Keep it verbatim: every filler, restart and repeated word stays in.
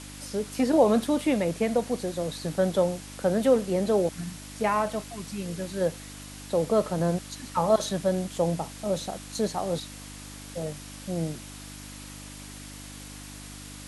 十，其实我们出去每天都不止走十分钟，可能就连着我们家这附近，就是走个可能至少二十分钟吧，二十至少二十。对，嗯。